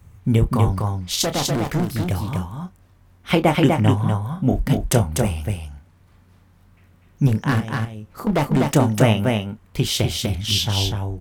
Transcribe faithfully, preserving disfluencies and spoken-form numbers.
Nếu con, Nếu con sẽ đạt được thứ gì đó, đó hãy đạt, hãy đạt được, được nó một cách trọn vẹn. vẹn. Nhưng ai ai không đạt được trọn vẹn, vẹn thì sẽ đến sau.